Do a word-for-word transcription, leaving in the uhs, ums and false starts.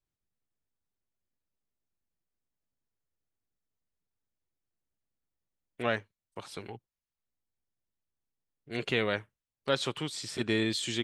Ouais, forcément. Ok, ouais. Ouais, surtout si c'est des sujets